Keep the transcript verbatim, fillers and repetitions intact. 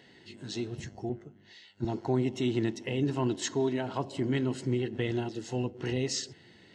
een zegeltje kopen. En dan kon je tegen het einde van het schooljaar, had je min of meer bijna de volle prijs.